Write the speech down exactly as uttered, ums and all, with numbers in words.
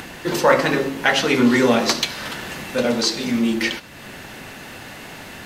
before I kind of actually even realized that I was a unique